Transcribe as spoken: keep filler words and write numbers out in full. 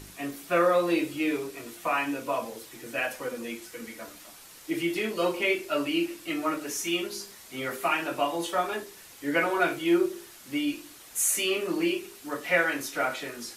and thoroughly view and find the bubbles, because that's where the leak is going to be coming from. If you do locate a leak in one of the seams and you're find the bubbles from it, you're going to want to view the seam leak repair instructions